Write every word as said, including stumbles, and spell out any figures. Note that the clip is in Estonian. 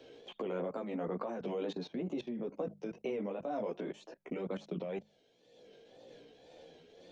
Põleva kaminaga kahetoalises veidis viivad mõtted eemale päevatööst, lõõgastuda